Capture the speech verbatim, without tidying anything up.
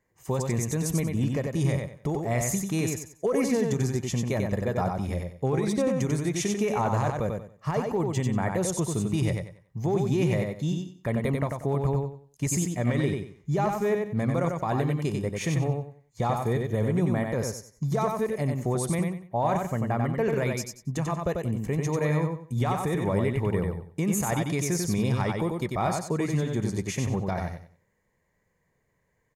First instance में deal करती है तो ऐसी केस ओरिजिनल जुरिसडिक्शन के अंतर्गत आती है। ओरिजिनल जुरिसडिक्शन के आधार पर हाई कोर्ट जिन मैटर्स को सुनती है वो ये है कि कंटेम्प्ट ऑफ कोर्ट हो, किसी एमएलए या फिर मेंबर ऑफ पार्लियामेंट के इलेक्शन हो, या फिर रेवेन्यू मैटर्स, या फिर एनफोर्समेंट और फंडामेंटल राइट्स जहां पर इन्फ्रिंज हो रहे हो या फिर वायलेट हो रहे हो। इन सारी केसेस में हाई कोर्ट के पास ओरिजिनल जुरिसडिक्शन होता है।